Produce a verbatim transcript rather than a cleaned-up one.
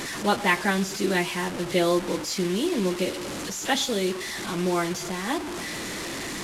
what backgrounds do I have available to me, and we'll get especially uh, more into that.